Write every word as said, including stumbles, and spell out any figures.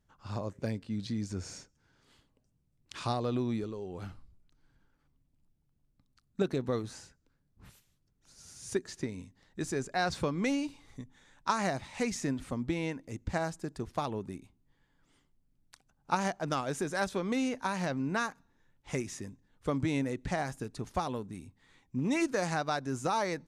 Oh, thank you, Jesus. Hallelujah, Lord. Look at verse sixteen. It says, as for me, I have hastened from being a pastor to follow thee. I no, it says, as for me, I have not hastened from being a pastor to follow thee. Neither have I desired